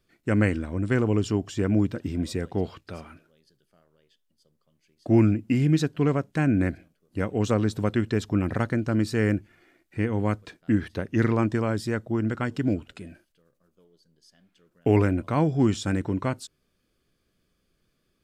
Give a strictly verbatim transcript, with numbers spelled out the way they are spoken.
ja meillä on velvollisuuksia muita ihmisiä kohtaan. Kun ihmiset tulevat tänne ja osallistuvat yhteiskunnan rakentamiseen, he ovat yhtä irlantilaisia kuin me kaikki muutkin. Olen kauhuissani, kun katson,